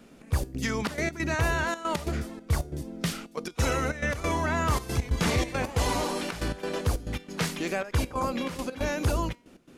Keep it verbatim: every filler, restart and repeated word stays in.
You may be down, but to turn it around, keep moving on. You gotta keep on moving and don't